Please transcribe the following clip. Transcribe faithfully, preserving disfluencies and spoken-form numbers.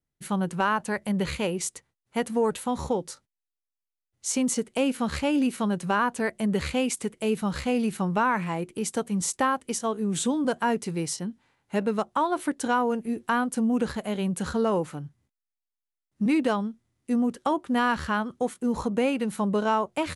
van het water en de geest, het woord van God. Sinds het evangelie van het water en de geest het evangelie van waarheid is dat in staat is al uw zonden uit te wissen, hebben we alle vertrouwen u aan te moedigen erin te geloven. Nu dan, u moet ook nagaan of uw gebeden van berouw echt